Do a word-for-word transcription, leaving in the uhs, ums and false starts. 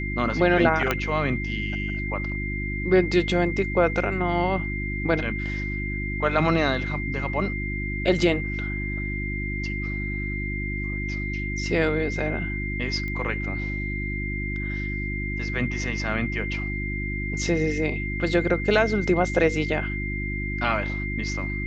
No, ahora sí, Bueno, la veintiocho a veinticuatro. veintiocho veinticuatro, no. Bueno, Sí. ¿Cuál es la moneda del Ja- de Japón? el yen. Sí, correcto. Sí, obvio, esa era. Es correcto. Es veintiséis a veintiocho. Sí, sí, sí. Pues yo creo que las últimas tres y ya. A ver, listo.